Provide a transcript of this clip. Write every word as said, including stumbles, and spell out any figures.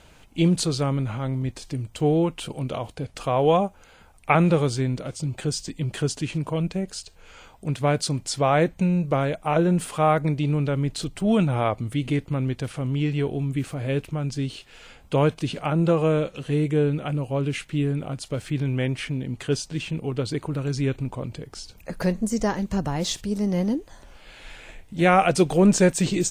im Zusammenhang mit dem Tod und auch der Trauer andere sind als im, Christi- im christlichen Kontext und weil zum Zweiten bei allen Fragen, die nun damit zu tun haben, wie geht man mit der Familie um, wie verhält man sich, deutlich andere Regeln eine Rolle spielen als bei vielen Menschen im christlichen oder säkularisierten Kontext. Könnten Sie da ein paar Beispiele nennen? Ja, also grundsätzlich ist